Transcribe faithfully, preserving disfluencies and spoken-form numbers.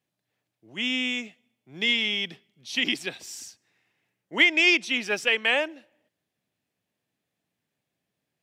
We need Jesus. We need Jesus, amen?